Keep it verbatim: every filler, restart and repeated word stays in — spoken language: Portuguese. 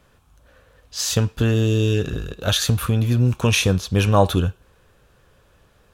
sempre, acho que sempre fui um indivíduo muito consciente, mesmo na altura.